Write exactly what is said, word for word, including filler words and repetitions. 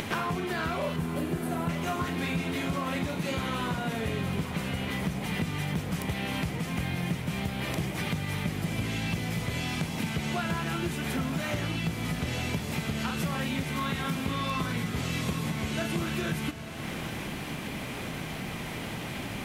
Oh no, it's not going to be you like a guy. Well, I don't listen to them. I try to use my own mind. That's what it does.